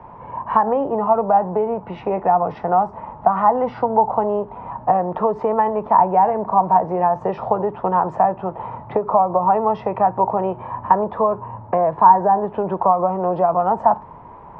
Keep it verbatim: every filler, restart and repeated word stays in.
همه اینها رو باید برید پیش یک روانشناس و حلشون بکنید. توصیه من اینه که اگر امکان پذیر هستش خودتون همسرتون توی کارگاه های ما شرکت بکنید، همینطور فرزندتون تو کارگاه نوجوانان ثبت